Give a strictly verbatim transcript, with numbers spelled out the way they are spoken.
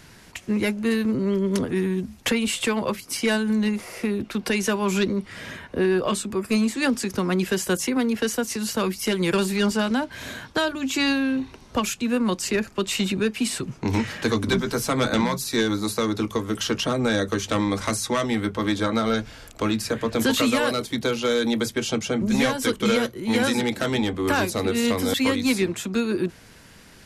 Jakby częścią oficjalnych tutaj założeń osób organizujących tą manifestację. Manifestacja została oficjalnie rozwiązana, no a ludzie poszli w emocjach pod siedzibę PiSu. Mhm. Tylko gdyby te same emocje zostały tylko wykrzyczane, jakoś tam hasłami wypowiedziane, ale policja potem znaczy pokazała ja, na Twitterze niebezpieczne przedmioty, ja, które ja, między innymi kamienie były tak, rzucane w stronę znaczy policji. Ja nie wiem, czy były...